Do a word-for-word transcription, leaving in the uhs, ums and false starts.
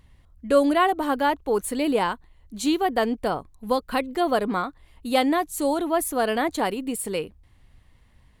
डोंगराळ भागात पोचलेल्या जीवदन्त व खड्गवर्मा यांना चोर व स्वर्णाचारी दिसले.